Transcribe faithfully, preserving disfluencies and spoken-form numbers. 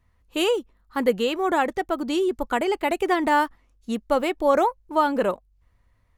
ஹே, அந்த கேமோட அடுத்த பகுதி இப்போ கடைல கிடைக்குதாம் டா. இப்பவே போறோம், வாங்குறோம்.